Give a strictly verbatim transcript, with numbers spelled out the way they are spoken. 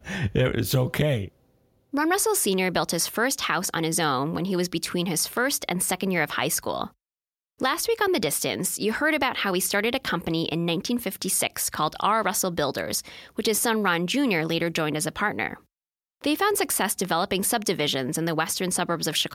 It's okay. Ron Russell Senior built his first house on his own when he was between his first and second year of high school. Last week on The Distance, you heard about how he started a company in nineteen fifty-six called R. Russell Builders, which his son Ron Junior later joined as a partner. They found success developing subdivisions in the western suburbs of Chicago.